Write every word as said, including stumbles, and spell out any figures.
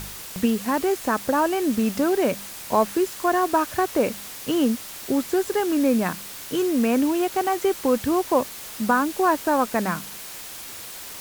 ᱵᱤᱦᱟᱨ ᱨᱮ ᱥᱟᱯᱲᱟᱣ ᱞᱮᱱ ᱵᱤᱰᱟᱹᱣ ᱨᱮ ᱚᱯᱷᱤᱥ ᱠᱚᱨᱟᱣ ᱵᱟᱠᱷᱨᱟᱛᱮ ᱤᱧ ᱩᱥᱟᱹᱥ ᱨᱮ ᱢᱤᱱᱟᱹᱧᱟ ᱾ ᱤᱧ ᱢᱮᱱ ᱦᱩᱭ ᱟᱠᱟᱱᱟ ᱡᱮ ᱯᱟᱹᱴᱷᱩᱣᱟᱹ ᱠᱚ ᱵᱟᱝ ᱠᱚ ᱟᱥᱟᱣ ᱟᱠᱟᱱᱟ ᱾